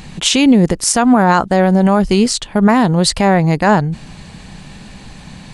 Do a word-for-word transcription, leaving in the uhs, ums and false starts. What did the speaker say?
She knew that somewhere out there in the northeast, her man was carrying a gun.